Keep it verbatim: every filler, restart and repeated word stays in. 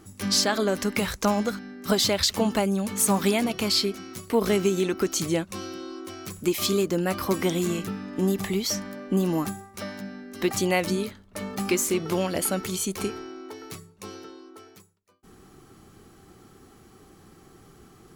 Charlotte au cœur tendre recherche compagnon sans rien à cacher pour réveiller le quotidien. Des filets de maquereau grillés, ni plus ni moins. Petit navire, que c'est bon la simplicité.